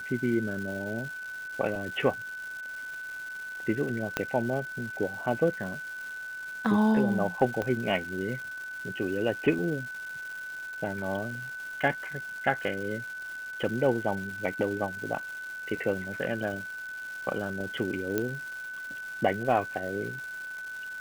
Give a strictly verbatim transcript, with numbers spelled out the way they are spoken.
xê đê mà nó gọi là chuẩn. Ví dụ như là cái format của Harvard chẳng hạn, oh. tức là nó không có hình ảnh gì ấy, nó chủ yếu là chữ và nó các các, các cái chấm đầu dòng, gạch đầu dòng của bạn thì thường nó sẽ là gọi là nó chủ yếu đánh vào cái